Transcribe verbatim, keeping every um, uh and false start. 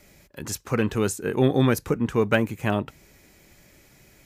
just put into a, almost put into a bank account.